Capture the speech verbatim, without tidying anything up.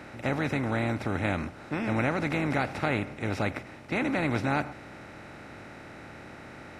Everything ran through him. Mm. And whenever the game got tight, it was like Danny Manning was not